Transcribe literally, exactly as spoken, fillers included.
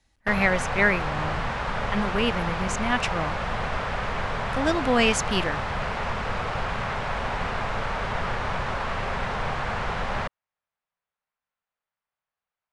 Her hair is very long, and the wave in it is natural. The little boy is Peter.